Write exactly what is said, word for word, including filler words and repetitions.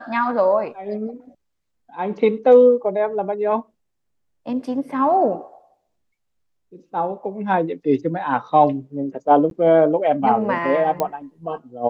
nhau rồi. Anh anh chín tư, còn em là bao nhiêu? Em chín sáu. chín sáu cũng hai nhiệm kỳ chứ mấy à không, nhưng thật ra lúc lúc em vào nhưng mà... thế bọn anh cũng bận rồi.